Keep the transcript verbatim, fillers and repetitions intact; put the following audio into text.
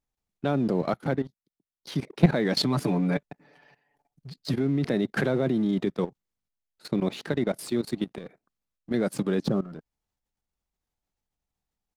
ランド明るい気気配がしますもんね。じ自分みたいに暗がりにいると、その光が強すぎて目が潰れちゃうので。